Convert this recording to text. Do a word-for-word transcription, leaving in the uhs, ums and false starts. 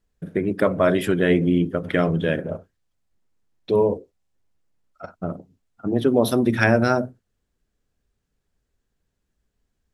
सकते कि कब बारिश हो जाएगी, कब क्या हो जाएगा। तो हाँ, हमें जो मौसम दिखाया था।